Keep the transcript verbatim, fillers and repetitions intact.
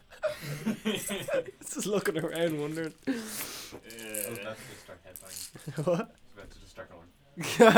Just looking around wondering. Yeah. I was about to just start headbanging. What? I was about to just start going.